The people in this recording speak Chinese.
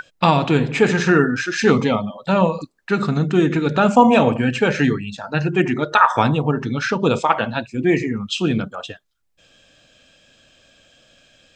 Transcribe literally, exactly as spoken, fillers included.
啊，对，确实是是是有这样的，但这可能对这个单方面，我觉得确实有影响，但是对整个大环境或者整个社会的发展，它绝对是一种促进的表现。